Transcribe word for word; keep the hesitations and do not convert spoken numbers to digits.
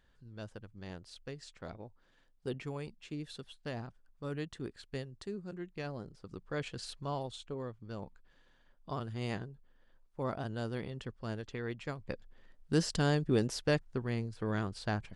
method of manned space travel, the Joint Chiefs of Staff voted to expend two hundred gallons of the precious small store of milk on hand for another interplanetary junket, this time to inspect the rings around Saturn.